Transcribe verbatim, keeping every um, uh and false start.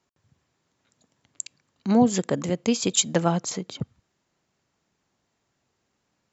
музыка две тысячи двадцать